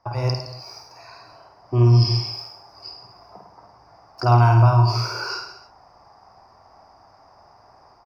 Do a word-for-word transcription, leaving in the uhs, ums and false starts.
เพชรอืมรอนานเปล่า